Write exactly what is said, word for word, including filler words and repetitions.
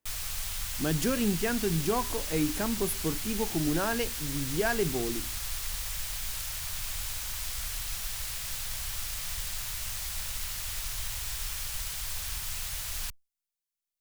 Maggiore impianto di gioco è il campo sportivo comunale di Viale Voli.